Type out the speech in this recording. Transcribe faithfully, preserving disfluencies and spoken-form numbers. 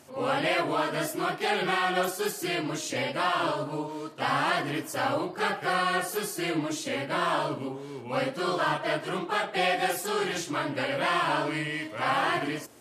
Olevodas nuo kelmelio susimušė galvų, ta Adrica ukaka susimušė galvų. Oi tu lapė trumpa pėdė, suriš man galvelį, ta Adrica.